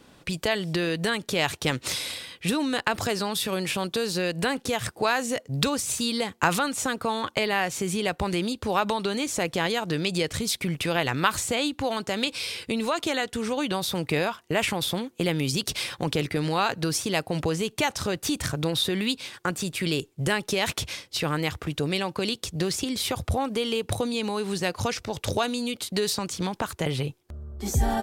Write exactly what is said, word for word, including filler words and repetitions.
l'hôpital de Dunkerque. Zoom à présent sur une chanteuse dunkerquoise, Docile. À vingt-cinq ans, elle a saisi la pandémie pour abandonner sa carrière de médiatrice culturelle à Marseille pour entamer une voie qu'elle a toujours eue dans son cœur, la chanson et la musique. En quelques mois, Docile a composé quatre titres, dont celui intitulé Dunkerque. Sur un air plutôt mélancolique, Docile surprend dès les premiers mots et vous accroche pour trois minutes de sentiments partagés.